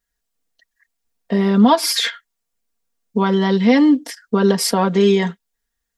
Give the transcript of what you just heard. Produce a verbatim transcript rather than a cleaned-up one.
آه، مصر ولا الهند ولا السعودية؟